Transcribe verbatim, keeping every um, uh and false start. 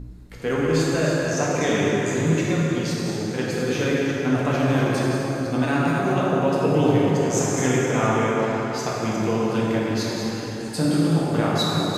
kterou byste zakryli zrníčkem písku, který byste drželi na natažené ruce. To znamená, takovouhle oblast oblohy byste zakryli právě s takovýmto zrnkem písku. V centru toho obrázku